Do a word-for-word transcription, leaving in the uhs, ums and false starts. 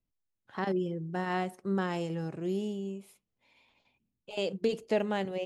Javier Vázquez, Maelo Ruiz, eh, Víctor Manuel.